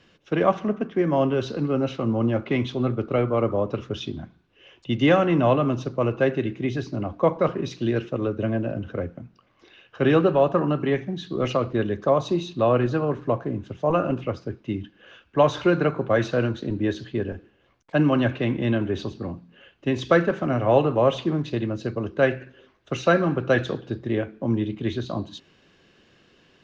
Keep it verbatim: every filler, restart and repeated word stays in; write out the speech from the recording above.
Vir die afgelope twee maande is inwoners van Monjakeng sonder betroubare watervoorsiening. Die D A en die Nala munisipaliteit het die krisis nou na Kokdag eskaleer vir hulle dringende ingryping. Gereelde wateronderbrekings veroorsaak deur lekkasies, lae reservoirvlakke en vervalle infrastruktuur plaas groot druk op huishoudings en besighede in Monjakeng en in Wesselsbron. Ten spyte van herhaalde waarskuwings het die munisipaliteit versuim om betyds op te tree om hierdie krisis aan te spreek.